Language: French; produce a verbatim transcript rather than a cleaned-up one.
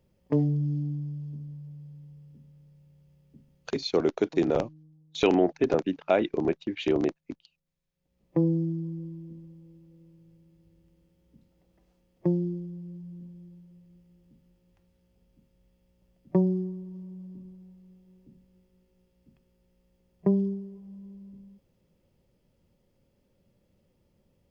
Et sur le côté nord, surmonté d'un vitrail au motif géométrique.